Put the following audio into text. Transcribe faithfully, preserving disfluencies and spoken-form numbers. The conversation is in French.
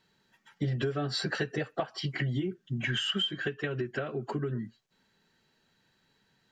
Il devint secrétaire particulier du sous-secrétaire d'État aux colonies.